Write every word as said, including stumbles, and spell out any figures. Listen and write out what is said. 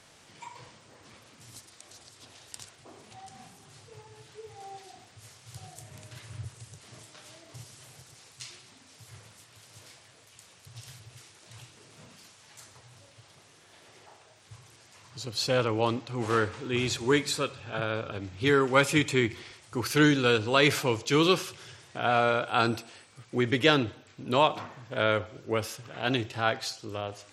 As I've said, I want over these weeks that uh, I'm here with you to go through the life of Joseph, uh, and we begin not uh, with any text that